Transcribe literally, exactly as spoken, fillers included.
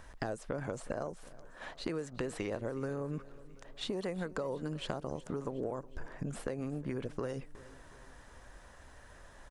As for herself, she was busy at her loom, shooting her golden shuttle through the warp and singing beautifully.